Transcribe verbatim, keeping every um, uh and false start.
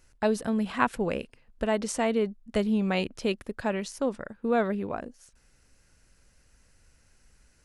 I was only half awake, but I decided that he might take the cutter's silver, whoever he was.